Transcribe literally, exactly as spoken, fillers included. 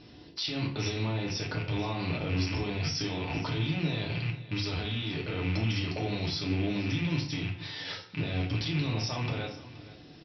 Чим займається капелан в Збройних силах України, взагалі будь-в якому силовому відомстві, потрібно насамперед